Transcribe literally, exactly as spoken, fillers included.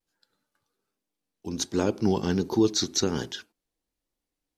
Uns bleibt nur eine kurze Zeit.